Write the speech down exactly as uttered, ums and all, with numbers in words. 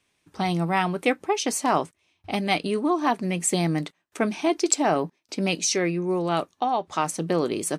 playing around with their precious health, and that you will have them examined from head to toe to make sure you rule out all possibilities of